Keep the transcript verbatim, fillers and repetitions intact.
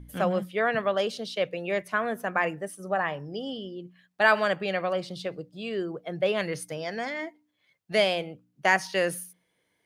So mm-hmm. if you're in a relationship and you're telling somebody, this is what I need, but I want to be in a relationship with you, and they understand that, then that's just